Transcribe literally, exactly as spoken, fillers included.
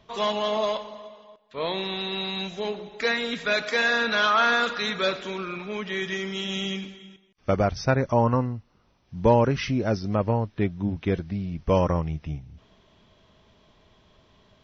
فانظر كيف كان عاقبة المجرمین. و بر سر آنان بارشی از مواد گوگردی بارانیدیم.